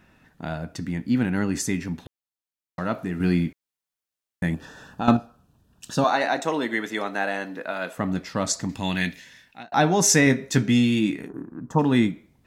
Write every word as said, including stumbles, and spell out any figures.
uh, to be an, even an early stage employee startup. They really thing. Um, so I, I totally agree with you on that end uh, from the trust component. I, I will say, to be totally